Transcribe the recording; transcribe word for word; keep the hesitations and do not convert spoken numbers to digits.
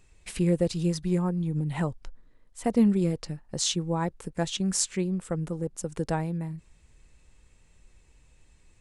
fear that he is beyond human help," said Henrietta as she wiped the gushing stream from the lips of the dying man.